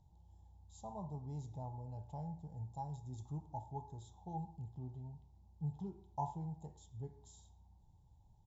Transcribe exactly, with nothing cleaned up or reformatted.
Some of the ways government are trying to entice this group of workers home including include offering tax breaks.